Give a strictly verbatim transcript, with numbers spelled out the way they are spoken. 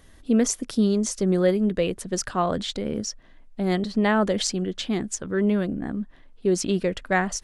He missed the keen, stimulating debates of his college days, and now there seemed a chance of renewing them. He was eager to grasp